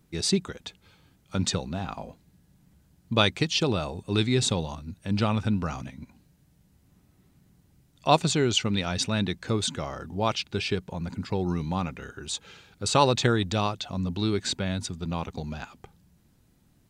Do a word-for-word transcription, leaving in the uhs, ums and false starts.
a secret. Until now. By Kit Shellel, Olivia Solon, and Jonathan Browning. Officers from the Icelandic Coast Guard watched the ship on the control room monitors, a solitary dot on the blue expanse of the nautical map.